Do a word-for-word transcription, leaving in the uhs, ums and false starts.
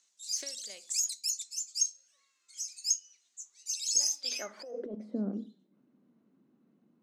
Filmflex. Lass dich auf Filmflex hören.